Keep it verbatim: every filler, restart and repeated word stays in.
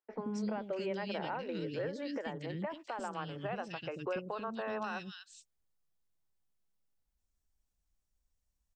Es un Sí, rato que bien no es bien agradable y agradable. eso Y es eso es literalmente literalmente hasta el hasta el amanecer, hasta amanecer, que el hasta que el cuerpo no cuerpo te no dé te dé más. más.